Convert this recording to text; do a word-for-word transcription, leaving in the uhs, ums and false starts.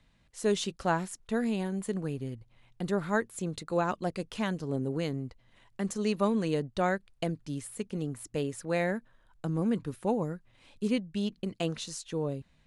So she clasped her hands and waited, and her heart seemed to go out like a candle in the wind, and to leave only a dark, empty, sickening space where, a moment before, it had beat in anxious joy.